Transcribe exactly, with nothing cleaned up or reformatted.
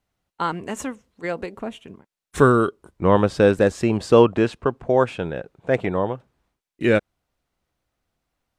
Um, that's a real big question mark. For Norma says that seems so disproportionate. Thank you, Norma. Yeah.